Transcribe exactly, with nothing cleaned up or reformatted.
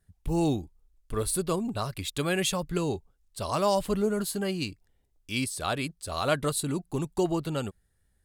అబ్బో! ప్రస్తుతం నాకిష్టమైన షాప్లో చాలా ఆఫర్లు నడుస్తున్నాయి. ఈసారి చాలా డ్రస్సులు కొనుక్కోబోతున్నాను.